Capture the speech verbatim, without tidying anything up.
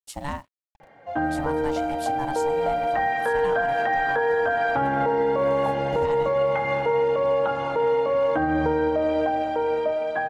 Mesela bizim arkadaşın hepsinin arasına girelim. Selamünaleyküm.